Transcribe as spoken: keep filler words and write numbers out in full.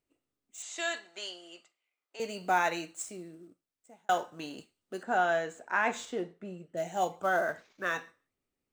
should need anybody to to help me because I should be the helper, not